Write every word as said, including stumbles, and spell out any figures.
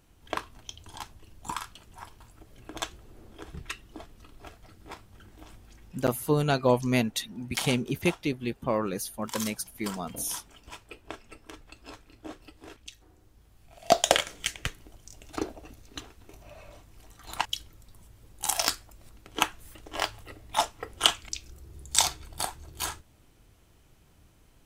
The Funa government became effectively powerless for the next few months.